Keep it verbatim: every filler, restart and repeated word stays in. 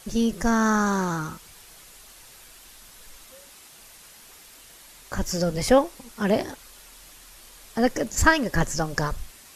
ギカカツ丼でしょあれあれ、さんいがカツ丼か。